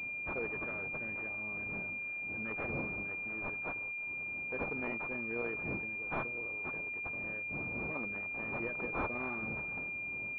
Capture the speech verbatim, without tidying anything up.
play guitar, it turns you on, and it makes you want to make music. So that's the main thing, really, if you're going to go solo, is have a guitar. One of the main things. You have to have songs.